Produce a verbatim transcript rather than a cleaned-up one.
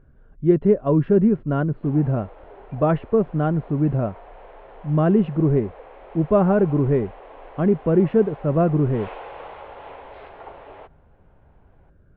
येथे औषधी स्नान सुविधा, बाष्प स्नान सुविधा, मालिशगृहे, उपाहारगृहे आणि परिषद सभागृहे